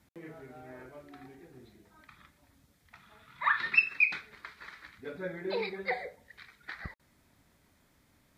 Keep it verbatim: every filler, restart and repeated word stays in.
जब से वीडियो